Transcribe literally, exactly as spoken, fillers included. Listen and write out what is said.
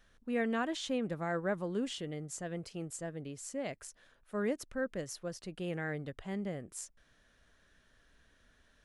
We are not ashamed of our revolution in seventeen seventy-six, for its purpose was to gain our independence.